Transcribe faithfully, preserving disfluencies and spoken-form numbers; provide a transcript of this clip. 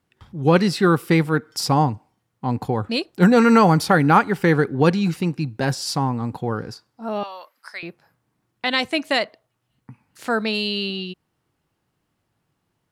What is your favorite song on Core? Me? Or no, no, no. I'm sorry. Not your favorite. What do you think the best song on Core is? Oh, Creep. And I think that for me,